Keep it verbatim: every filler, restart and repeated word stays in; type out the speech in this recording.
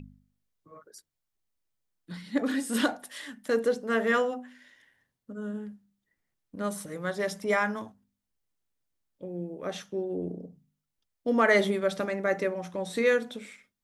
Pois. Exato, tantas na relva. eh, Não sei, mas este ano o- acho que o, o Marés Vivas também vai ter bons concertos.